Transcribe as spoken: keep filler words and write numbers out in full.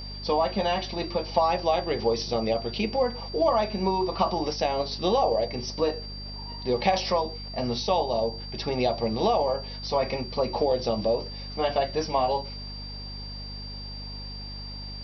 So I can actually put five library voices on the upper keyboard, or I can move a couple of the sounds to the lower. I can split the orchestral and the solo between the upper and the lower, so I can play chords on both. As a matter of fact, this model